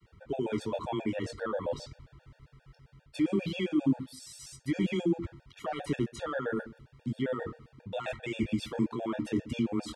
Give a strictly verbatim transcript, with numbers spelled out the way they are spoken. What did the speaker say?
always welcoming experiments. Do you, do you try to deter your black babies from going to deals